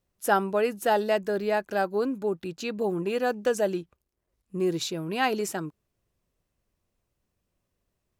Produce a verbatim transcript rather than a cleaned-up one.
चांबळीत जाल्ल्या दर्याक लागून बोटीची भोंवडी रद्द जाली, निर्शेवणी आयली सामकी.